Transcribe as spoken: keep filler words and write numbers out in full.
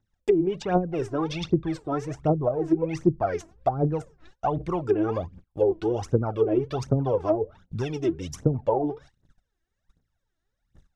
permite a adesão de instituições estaduais e municipais pagas ao programa. O autor, senador Ayrton Sandoval, do M D B de São Paulo,